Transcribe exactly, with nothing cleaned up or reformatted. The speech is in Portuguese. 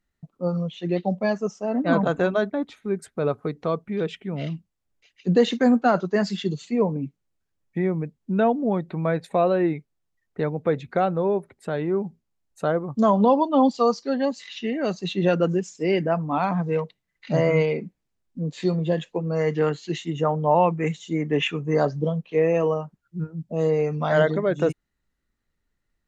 Eu não cheguei a acompanhar essa série, Ela não, tá até pô. na Netflix, pô. Ela foi top, acho que um. Deixa eu te perguntar, tu tem assistido filme? Filme? Não muito, mas fala aí. Tem algum pra indicar novo que saiu? Saiba. Não, novo não, só os que eu já assisti. Eu assisti já da D C, da Marvel. Uhum. É, um filme já de comédia, eu assisti já o Norbert, deixa eu ver As Branquelas. Uhum. É, mais Caraca, de, vai estar. de